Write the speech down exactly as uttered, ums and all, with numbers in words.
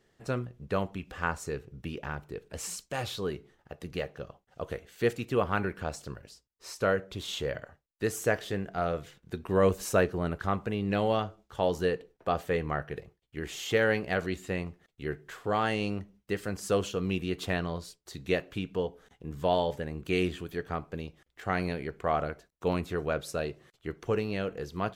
Don't be passive, be active, especially at the get-go. Okay, fifty to one hundred customers. Start to share. This section of the growth cycle in a company, Noah calls it buffet marketing. You're sharing everything. You're trying different social media channels to get people involved and engaged with your company, trying out your product, going to your website. You're putting out as much